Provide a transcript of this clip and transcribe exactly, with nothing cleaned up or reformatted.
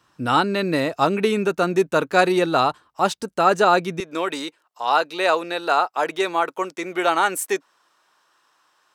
ನಾನ್ ನೆನ್ನೆ ಅಂಗ್ಡಿಯಿಂದ ತಂದಿದ್ ತರ್ಕಾರಿಯೆಲ್ಲ ಅಷ್ಟ್ ತಾಜಾ ಆಗಿದ್ದಿದ್ ನೋಡಿ ಆಗ್ಲೇ ಅವ್ನೆಲ್ಲ ಅಡ್ಗೆ ಮಾಡ್ಕೊಂಡ್ ತಿಂದ್ಬಿಡಣ ಅನ್ಸ್ತಿತ್ತು.